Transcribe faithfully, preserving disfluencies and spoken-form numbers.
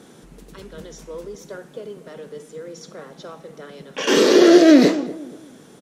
I'm gonna slowly start getting better. This series scratch off and die in a